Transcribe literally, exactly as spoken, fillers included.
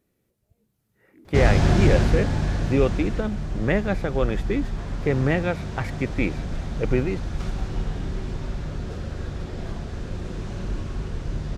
Και αγίασε διότι ήταν μέγας αγωνιστής και μέγας ασκητής. Επειδή